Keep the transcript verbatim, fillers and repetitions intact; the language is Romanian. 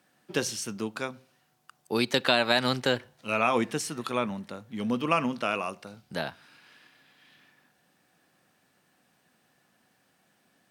Uite să se ducă. Uită că avea nuntă? Ăla, uite să se ducă la nuntă. Eu mă duc la nuntă aia la altă. Da.